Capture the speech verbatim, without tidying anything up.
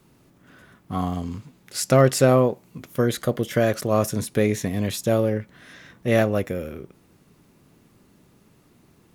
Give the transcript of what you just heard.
Um, starts out the first couple tracks, Lost in Space and Interstellar. They have like a